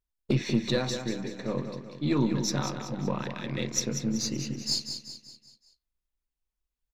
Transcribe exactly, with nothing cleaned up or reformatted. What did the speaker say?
If you just read the code, you'll miss out on why I made certain decisions.